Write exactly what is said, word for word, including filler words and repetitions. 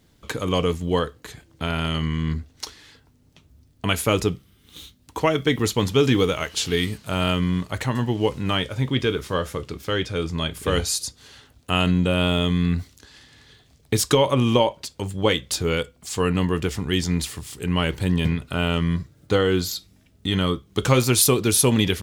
a lot of work, um, and I felt a quite a big responsibility with it, actually. Um, I can't remember what night. I think we did it for our Fucked Up Fairy Tales night first. Yeah. And um, it's got a lot of weight to it for a number of different reasons, for, in my opinion. Um, there's, you know, because there's so there's so many different